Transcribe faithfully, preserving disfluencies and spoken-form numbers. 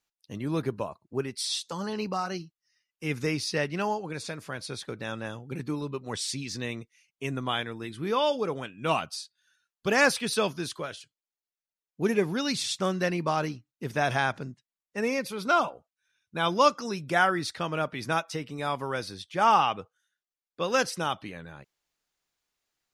and you look at Buck, would it stun anybody if they said, you know what, we're going to send Francisco down now. We're going to do a little bit more seasoning in the minor leagues. We all would have went nuts. But ask yourself this question. Would it have really stunned anybody if that happened? And the answer is no. Now, luckily, Gary's coming up. He's not taking Alvarez's job. But let's not be naive.